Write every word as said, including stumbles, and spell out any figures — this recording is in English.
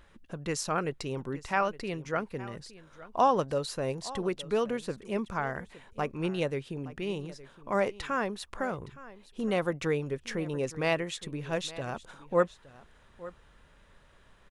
of dishonesty and brutality and drunkenness, all of those things to which builders of empire, like many other human beings, are at times prone. He never dreamed of treating his matters to be hushed up or